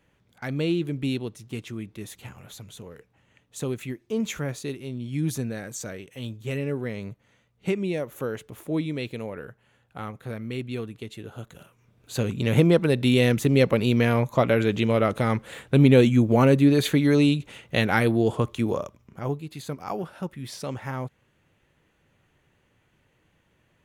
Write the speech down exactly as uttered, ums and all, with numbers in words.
I may even be able to get you a discount of some sort. So if you're interested in using that site and getting a ring, hit me up first before you make an order, because um, I may be able to get you the hookup. So, you know, hit me up in the D Ms, hit me up on email, clout divers at gmail dot com. Let me know that you want to do this for your league, and I will hook you up. I will get you some, I will help you somehow.